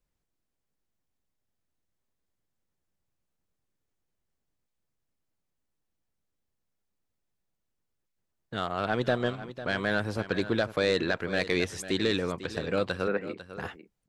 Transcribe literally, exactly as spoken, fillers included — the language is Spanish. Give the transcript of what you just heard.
No, a mí también, al menos esas películas fue la primera que vi de ese estilo y luego empecé a ver otras, otras y, ah,